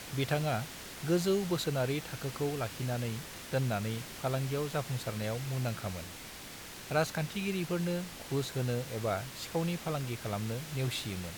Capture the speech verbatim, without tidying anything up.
बिथाङा गोजौ बोसोनारि थाखोखौ लाखिनानै दोननानै फालांगियाव जाफुंसारनायाव मुंदांखामोन, राजखान्थिगिरिफोरनो घुस होनो एबा सिखावनि फालांगि खालामनो नेवसियोमोन।